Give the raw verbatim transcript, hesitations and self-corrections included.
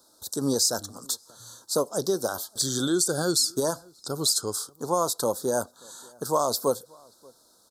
Give me a settlement. So I did that. Did you lose the house? Yeah. That was tough. It was tough, yeah. It was, but